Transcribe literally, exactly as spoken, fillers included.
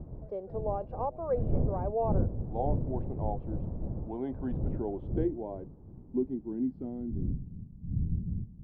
to launch Operation Dry Water. Law enforcement officers will increase patrols statewide looking for any signs of